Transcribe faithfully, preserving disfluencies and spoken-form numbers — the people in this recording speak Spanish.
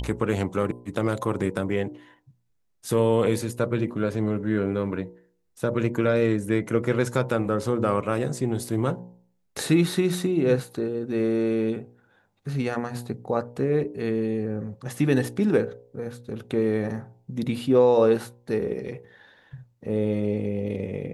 que por ejemplo ahorita me acordé también, so, es esta película, se me olvidó el nombre. Esta película es de, creo que Rescatando al Soldado Ryan, si no estoy mal. Sí, sí, sí, este de, ¿qué se llama este cuate? Eh, Steven Spielberg, este, el que dirigió este, eh,